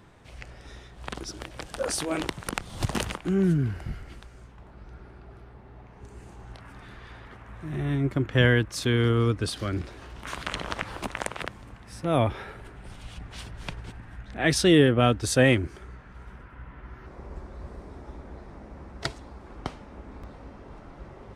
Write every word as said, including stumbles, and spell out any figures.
This one. Mm. And compare it to this one. So, actually about the same.